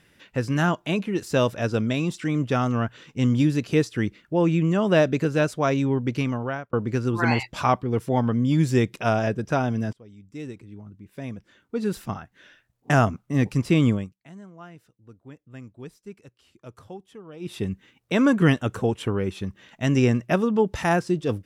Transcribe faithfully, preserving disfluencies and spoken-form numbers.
has now anchored itself as a mainstream genre in music history. Well, you know that because that's why you were became a rapper, because it was right. the most popular form of music uh, at the time, and that's why you did it, because you wanted to be famous, which is fine. Um, continuing, and in life, linguistic acculturation, immigrant acculturation, and the inevitable passage of